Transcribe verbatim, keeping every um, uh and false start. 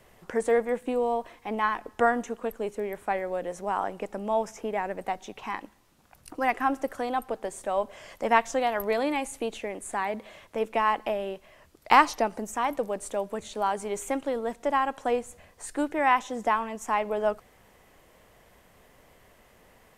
Preserve your fuel and not burn too quickly through your firewood as well, and get the most heat out of it that you can. When it comes to cleanup with the stove, they've actually got a really nice feature inside. They've got a ash dump inside the wood stove, which allows you to simply lift it out of place, scoop your ashes down inside where they'll